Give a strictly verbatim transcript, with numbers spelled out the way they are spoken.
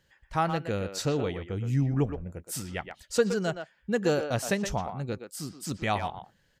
它那个车尾有个 U 弄的那个字样，甚至呢那个呃 Sentra 那个字字标哈，